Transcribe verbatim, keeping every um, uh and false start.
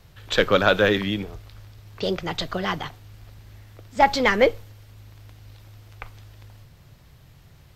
Czekolada i wino. Piękna czekolada. Zaczynamy?